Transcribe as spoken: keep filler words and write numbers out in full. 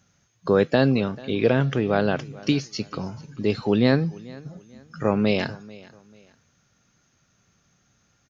Coetáneo y gran rival artístico de Julián Romea.